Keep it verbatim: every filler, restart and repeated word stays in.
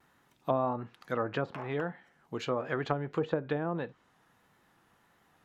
Um, got our adjustment here, which uh, every time you push that down, it